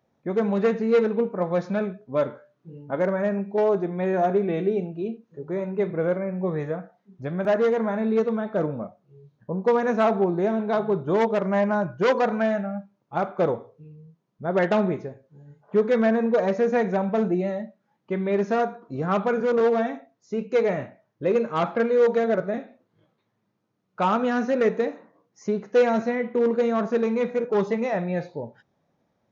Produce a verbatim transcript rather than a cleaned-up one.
क्योंकि मुझे चाहिए बिल्कुल प्रोफेशनल वर्क। अगर मैंने इनको जिम्मेदारी ले ली इनकी, क्योंकि इनके ब्रदर ने इनको भेजा, जिम्मेदारी अगर मैंने ली है तो मैं करूंगा। उनको मैंने साफ बोल दिया, मैंने कहा आपको जो करना है ना, जो करना है ना आप करो, मैं बैठा हूं पीछे। क्योंकि मैंने इनको ऐसे ऐसे एग्जाम्पल दिए हैं कि मेरे साथ यहाँ पर जो लोग हैं सीख के गए हैं, लेकिन आफ्टरली वो क्या करते हैं, काम यहां से लेते, सीखते यहां से, टूल कहीं और से लेंगे, फिर कोसेंगे एमईएस को।